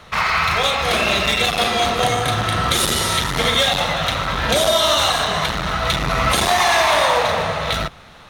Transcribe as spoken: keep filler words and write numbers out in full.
One more, then you got one more more. Here we go. One.